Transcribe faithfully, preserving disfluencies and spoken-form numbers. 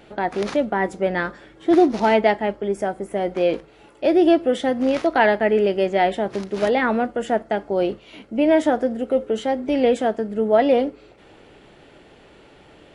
কাটলে সে বাঁচবে না, শুধু ভয় দেখায় পুলিশ অফিসারদের। এদিকে প্রসাদ নিয়ে তো কাড়াকাড়ি লেগে যায়। শতদ্রু বলে আমার প্রসাদটা কই। বিনা শতদ্রুকে প্রসাদ দিলে শতদ্রু বলে